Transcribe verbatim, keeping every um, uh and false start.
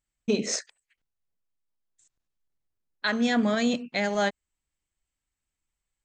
Isso. A minha mãe, ela